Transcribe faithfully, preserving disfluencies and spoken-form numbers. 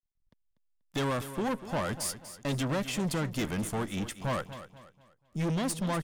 There are four parts and directions are given for each part. You must mark